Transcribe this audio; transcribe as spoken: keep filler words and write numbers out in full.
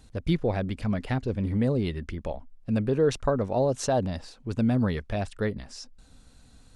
The people had become a captive and humiliated people, and the bitterest part of all its sadness was the memory of past greatness.